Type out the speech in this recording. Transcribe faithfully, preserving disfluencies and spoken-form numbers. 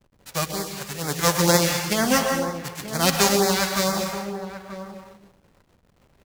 focus, the image overlay camera, and I go